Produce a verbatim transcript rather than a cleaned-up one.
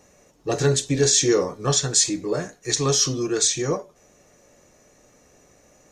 La transpiració no sensible és la sudoració.